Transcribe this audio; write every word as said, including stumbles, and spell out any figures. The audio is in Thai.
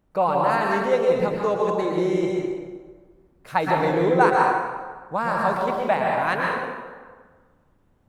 ก่อนหน้านี้ที่ยังเห็นทำตัวปกติดีใครจะไปรู้ล่ะว่าเขาคิดแบบนั้น